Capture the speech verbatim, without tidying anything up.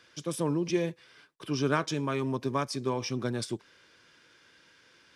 Że to są ludzie, którzy raczej mają motywację do osiągania sukcesu.